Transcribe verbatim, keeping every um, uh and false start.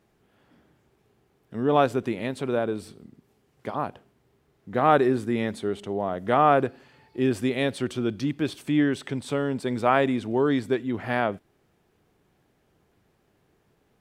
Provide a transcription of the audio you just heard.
And we realize that the answer to that is God. God is the answer as to why. God is the answer to the deepest fears, concerns, anxieties, worries that you have.